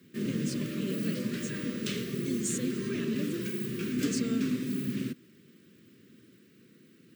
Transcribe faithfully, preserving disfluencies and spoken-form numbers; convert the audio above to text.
En sak är rätt i sig själv. Alltså